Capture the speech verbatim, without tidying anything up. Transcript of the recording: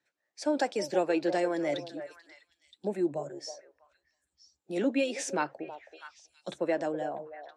Są takie zdrowe i dodają energii, mówił Borys. Nie lubię ich smaku, odpowiadał Leo.